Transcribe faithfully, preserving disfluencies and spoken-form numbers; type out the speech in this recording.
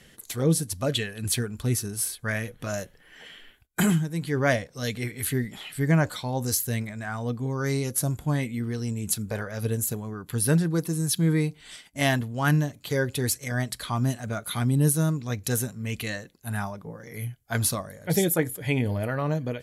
throws its budget in certain places, right? But I think you're right. Like if you're if you're gonna call this thing an allegory at some point, you really need some better evidence than what we were presented with in this movie. And one character's errant comment about communism like doesn't make it an allegory. I'm sorry. I, just, I think it's like hanging a lantern on it, but